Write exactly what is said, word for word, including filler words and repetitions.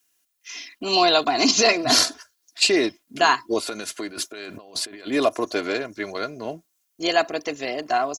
Nu mă uit la bani, exact, da. Ce da. o să ne spui despre nou serial? E la ProTV, în primul rând, nu? E la ProTV, da, o